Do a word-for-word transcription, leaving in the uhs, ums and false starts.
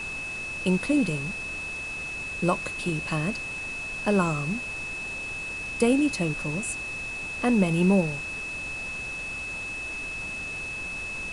including lock keypad, alarm, daily totals, and many more.